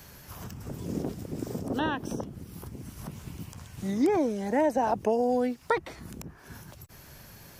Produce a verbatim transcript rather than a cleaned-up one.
Max. Yeah, there's our boy. Break.